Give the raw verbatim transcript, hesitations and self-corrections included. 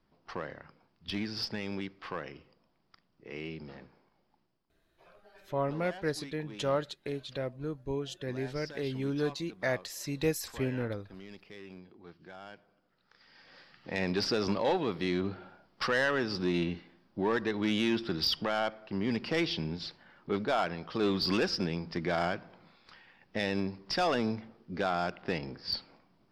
prayer. In Jesus' name we pray. Amen. Former President George H W Bush delivered a eulogy at Sid's funeral. Communicating with God. And just as an overview, prayer is the word that we use to describe communications with God. It includes listening to God and telling God things.